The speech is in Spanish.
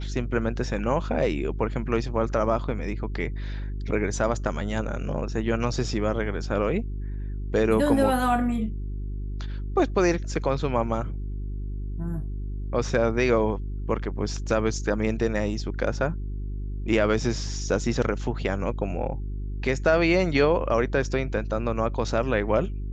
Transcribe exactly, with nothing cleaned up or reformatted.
simplemente se enoja y, o por ejemplo, hoy se fue al trabajo y me dijo que regresaba hasta mañana, ¿no? O sea, yo no sé si va a regresar hoy, pero ¿dónde como, va a dormir? Pues puede irse con su mamá. Ah. O sea, digo, porque pues, sabes, también tiene ahí su casa y a veces así se refugia, ¿no? Como que está bien, yo ahorita estoy intentando no acosarla igual,